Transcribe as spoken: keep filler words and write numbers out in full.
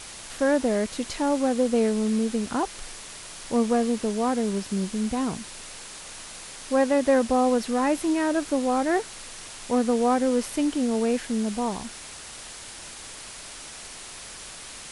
further to tell whether they were moving up or whether the water was moving down. Whether their ball was rising out of the water or the water was sinking away from the ball.